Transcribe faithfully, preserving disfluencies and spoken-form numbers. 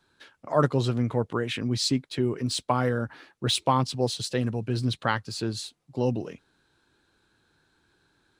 articles of incorporation. We seek to inspire responsible, sustainable business practices globally.